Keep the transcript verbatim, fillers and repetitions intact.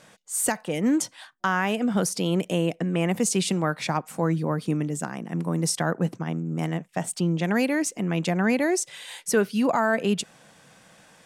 Second, I am hosting a manifestation workshop for your human design. I'm going to start with my manifesting generators and my generators. So if you are a